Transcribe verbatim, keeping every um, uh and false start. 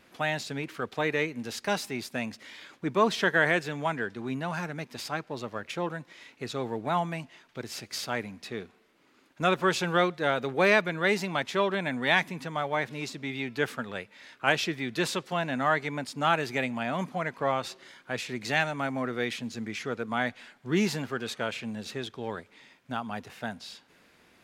plans to meet for a play date and discuss these things. We both shook our heads and wondered, do we know how to make disciples of our children? It's overwhelming, but it's exciting too. Another person wrote, uh, the way I've been raising my children and reacting to my wife needs to be viewed differently. I should view discipline and arguments not as getting my own point across. I should examine my motivations and be sure that my reason for discussion is his glory, not my defense.